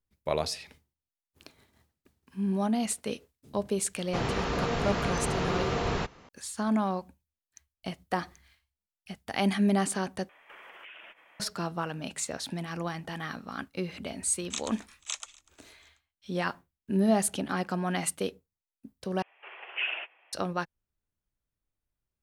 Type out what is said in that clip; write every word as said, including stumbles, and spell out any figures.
palasiin? Monesti opiskelijat, jotka prokrastinoi, sanoo, että, että enhän minä saa tätä koskaan valmiiksi, jos minä luen tänään vaan yhden sivun. Ja myöskin aika monesti tulee, on vaikka